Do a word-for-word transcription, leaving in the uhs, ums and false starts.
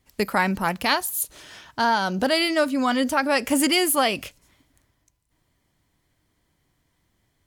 the crime podcasts. Um, but I didn't know if you wanted to talk about it because it is like